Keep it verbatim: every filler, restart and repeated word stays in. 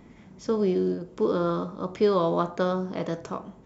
so we put a a pail of water at the top